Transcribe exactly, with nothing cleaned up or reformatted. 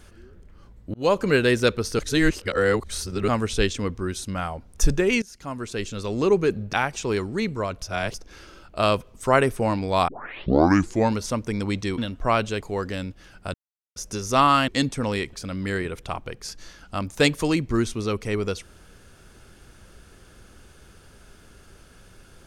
Welcome to today's episode of the Conversation with Bruce Mau. Today's conversation is a little bit actually a rebroadcast of Friday Forum Live. Friday Forum is something that we do in Project Oregon, uh, design, internally, and a myriad of topics. Um, thankfully, Bruce was okay with us